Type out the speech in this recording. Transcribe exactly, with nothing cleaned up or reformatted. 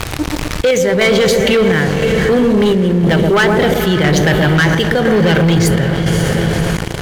És haver gestionat un mínim de quatre fires de temàtica modernista.